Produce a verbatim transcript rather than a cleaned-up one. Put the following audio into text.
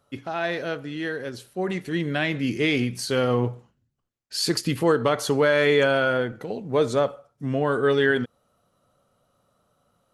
The high of the year as forty-three ninety-eight, so sixty-four bucks away. Uh, gold was up more earlier in the